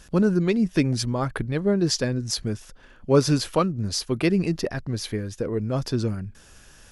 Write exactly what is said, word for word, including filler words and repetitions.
One of the many things Mark could never understand in Smith was his fondness for getting into atmospheres that were not his own.